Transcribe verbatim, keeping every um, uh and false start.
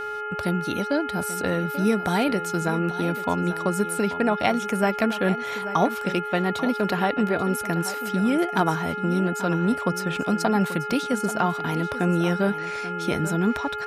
Premiere, dass äh, wir beide zusammen hier vorm Mikro sitzen. Ich bin auch ehrlich gesagt ganz schön aufgeregt, weil natürlich unterhalten wir uns ganz viel, aber halt nie mit so einem Mikro zwischen uns, sondern für dich ist es auch eine Premiere hier in so einem Podcast.